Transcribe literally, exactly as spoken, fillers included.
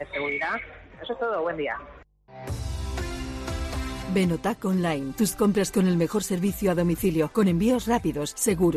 seguridad. Eso es todo, buen día. Benotac Online, tus compras con el mejor servicio a domicilio, con envíos rápidos, seguros.